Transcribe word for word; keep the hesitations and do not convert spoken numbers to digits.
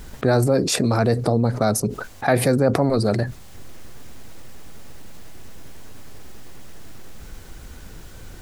Biraz da işin maharetli olmak lazım. Herkes de yapamaz öyle.